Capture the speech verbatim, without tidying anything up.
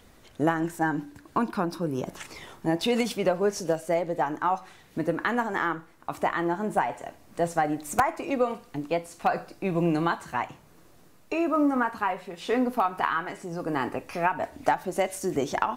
Langsam und kontrolliert. Und natürlich wiederholst du dasselbe dann auch mit dem anderen Arm auf der anderen Seite. Das war die zweite Übung und jetzt folgt Übung Nummer drei. Übung Nummer drei für schön geformte Arme ist die sogenannte Krabbe. Dafür setzt du dich auf